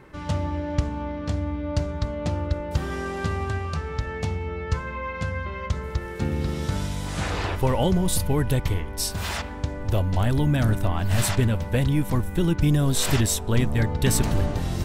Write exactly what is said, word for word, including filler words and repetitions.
For almost four decades, the Milo Marathon has been a venue for Filipinos to display their discipline,